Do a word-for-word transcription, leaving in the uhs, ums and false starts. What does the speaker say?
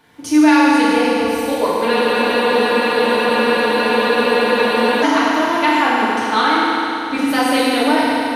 Two hours a day before. When I, I felt like I had more time because I said, you know what?